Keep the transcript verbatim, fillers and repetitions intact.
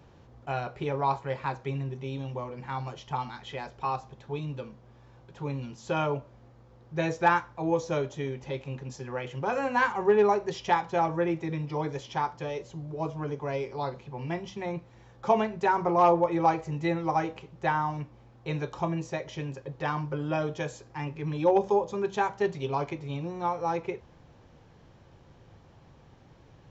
uh, Pia Rathray has been in the demon world and how much time actually has passed between them. Between them. So there's that also to take in consideration. But other than that, I really like this chapter. I really did enjoy this chapter. It was really great, like I keep on mentioning. Comment down below what you liked and didn't like down in the comment sections down below, just and give me your thoughts on the chapter. Do you like it? Do you not like it?